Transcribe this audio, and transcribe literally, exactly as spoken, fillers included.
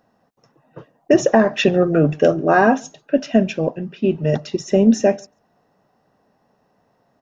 This action removed the last potential impediment to same-sex marriage.